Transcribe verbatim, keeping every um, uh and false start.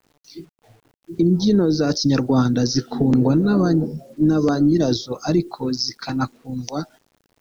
Imbyino za Kinyarwanda zikundwa na ba nyirazo ariko zikanakundwa